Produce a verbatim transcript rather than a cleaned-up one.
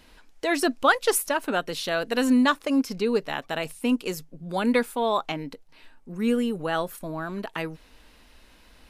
There's a bunch of stuff about this show that has nothing to do with that, that I think is wonderful and really well-formed. I